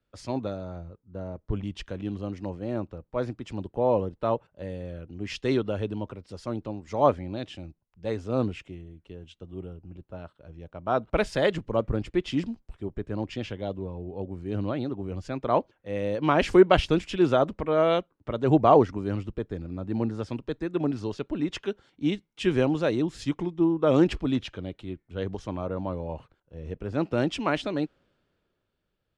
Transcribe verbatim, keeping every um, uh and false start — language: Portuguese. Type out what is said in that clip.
Da, da política ali nos anos noventa, pós-impeachment do Collor e tal, é, no esteio da redemocratização, então jovem, né, tinha dez anos que, que a ditadura militar havia acabado, precede o próprio antipetismo, porque o P T não tinha chegado ao, ao governo ainda, o governo central, é, mas foi bastante utilizado para para derrubar os governos do P T. Né? Na demonização do P T, demonizou-se a política e tivemos aí o ciclo do, da antipolítica, né, que Jair Bolsonaro é o maior é, representante, mas também